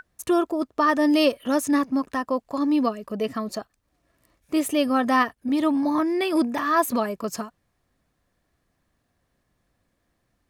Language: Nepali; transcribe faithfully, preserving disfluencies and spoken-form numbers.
स्टोरको उत्पादनले रचनात्मकताको कमी भएको देखाउँछ, त्यसले गर्दा मेरो मन नै उदास भएको छ।